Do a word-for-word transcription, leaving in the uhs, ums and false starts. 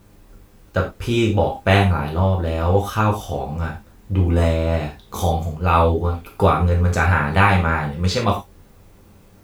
แต่พี่บอกแป้งหลายรอบแล้วว่าข้าวของอ่ะดูแลของของเรากว่าเงินมันจะหาได้มาเนี่ยไม่ใช่มา